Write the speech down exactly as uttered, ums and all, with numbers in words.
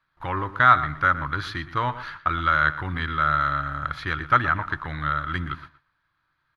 colloca all'interno del sito al, con il, sia l'italiano che con l'inglese.